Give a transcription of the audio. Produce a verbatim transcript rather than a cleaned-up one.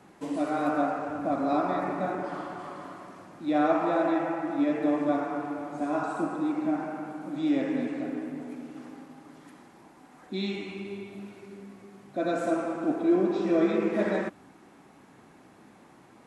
Rada parlamenta javljanje jednoga zastupnika vjernika. I kada sam uključio internet,